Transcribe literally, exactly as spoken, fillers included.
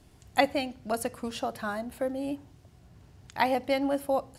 I think was a crucial time for me. I have been with